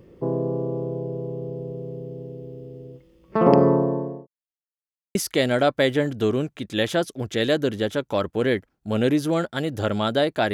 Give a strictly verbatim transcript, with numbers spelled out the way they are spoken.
miss Canada pageant धरून कितल्याशाच उंचेल्या दर्ज्याच्या कॉर्पोरेट, मनरिजवण आनी धर्मादाय कार्य